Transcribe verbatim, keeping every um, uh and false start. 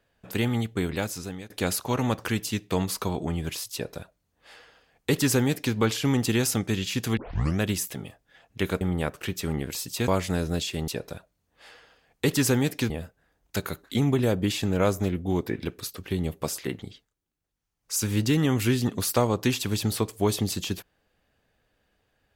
времени появляться заметки о скором открытии Томского университета. Эти заметки с большим интересом перечитывали журналистами, для которых имени открытия университета важное значение. Эти заметки, так как им были обещаны разные льготы для поступления в последний. С введением в жизнь устава тысяча восемьсот восемьдесят четвёртого